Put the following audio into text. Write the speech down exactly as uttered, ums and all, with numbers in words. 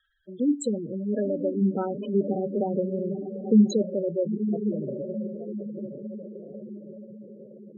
Ducem în orele de limbaj literatura română, încet să vedem.